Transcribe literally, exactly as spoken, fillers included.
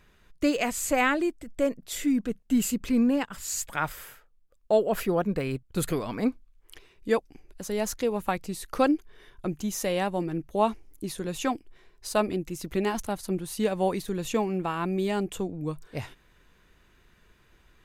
Det er særligt den type disciplinær straf over fjorten dage, du skriver om, ikke? Jo, altså jeg skriver faktisk kun om de sager, hvor man bruger isolation som en disciplinærstraf, som du siger, hvor isolationen varer mere end to uger. Ja.